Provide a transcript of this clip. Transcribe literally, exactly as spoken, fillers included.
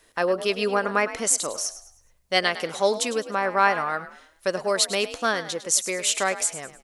I will give you one of my pistols. Then I can hold you with my right arm, for the horse may plunge if a spear strikes him.